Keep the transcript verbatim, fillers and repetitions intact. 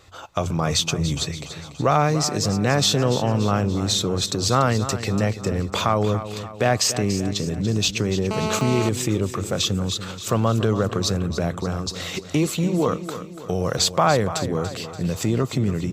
of Maestro Music. Rise is a national online resource designed to connect and empower backstage and administrative and creative theater professionals from underrepresented backgrounds. If you work or aspire to work in the theater community,